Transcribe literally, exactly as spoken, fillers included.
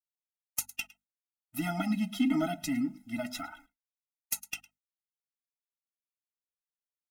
Dhiang' man gi kido marateng' gi rachar.